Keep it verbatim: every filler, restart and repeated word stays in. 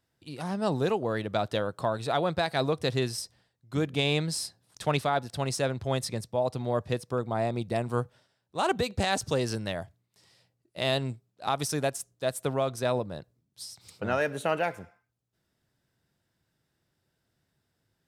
I'm a little worried about Derek Carr because I went back, I looked at his good games, twenty-five to twenty-seven points against Baltimore, Pittsburgh, Miami, Denver. A lot of big pass plays in there. And obviously that's that's the Ruggs element. But now they have Deshaun Jackson.